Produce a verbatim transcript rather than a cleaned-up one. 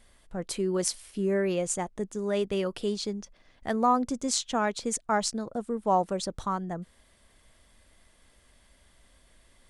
Partout was furious at the delay they occasioned, and longed to discharge his arsenal of revolvers upon them.